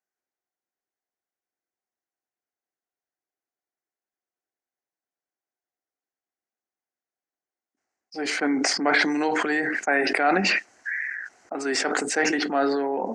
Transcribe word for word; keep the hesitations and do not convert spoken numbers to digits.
Also ich finde zum Beispiel Monopoly feiere ich gar nicht. Also ich habe tatsächlich mal so